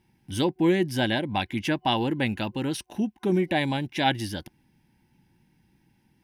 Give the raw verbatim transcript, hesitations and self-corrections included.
जो पळयत जाल्यार बाकीच्या पावर बँकां परस खूब कमी टायमान चार्ज जाता.